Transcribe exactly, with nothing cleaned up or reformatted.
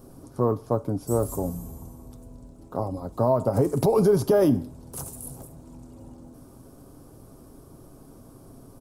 Full fucking circle. Oh my god, I hate the buttons of this game!